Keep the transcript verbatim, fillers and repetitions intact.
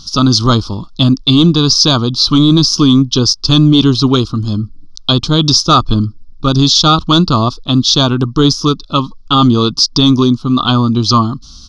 on his rifle and aimed at a savage swinging a sling just ten meters away from him. I tried to stop him, but his shot went off and shattered a bracelet of amulets dangling from the islander's arm.